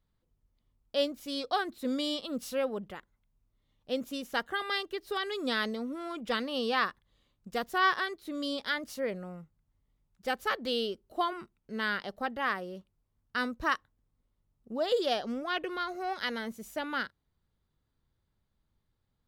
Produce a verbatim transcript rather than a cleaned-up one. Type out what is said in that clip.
enti ontumi nkyere wo da. Enti sakraman ketewa no nyaa ne ho dwaneeɛ a gyata antumi ankyere no. Gyata de kɔm na ɛkɔdaaeɛ. Ampa, wei yɛ mmoadoma ho anansesɛm a